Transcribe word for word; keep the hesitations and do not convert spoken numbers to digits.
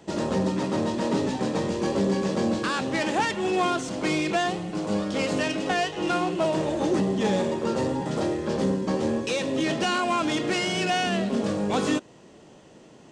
I've been hurt once, baby, can't stand hurt no more, yeah. If you don't want me, baby, won't you